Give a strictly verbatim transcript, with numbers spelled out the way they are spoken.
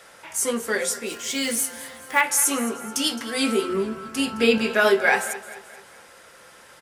practicing for her speech. She's practicing deep breathing, deep baby belly breath.